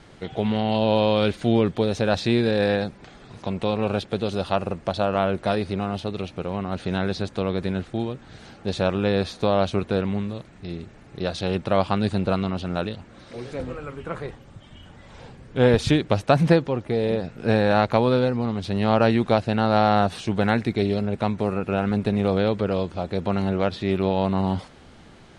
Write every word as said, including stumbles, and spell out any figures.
Cómo el fútbol puede ser así, de, con todos los respetos, dejar pasar al Cádiz y no a nosotros, pero bueno, al final es esto lo que tiene el fútbol. Desearles toda la suerte del mundo y, y a seguir trabajando y centrándonos en la Liga. ¿Molestas con el arbitraje? Eh, sí, bastante, porque eh, acabo de ver, bueno, me enseñó ahora Yuka hace nada su penalti, que yo en el campo realmente ni lo veo, pero ¿a qué ponen el V A R si luego no,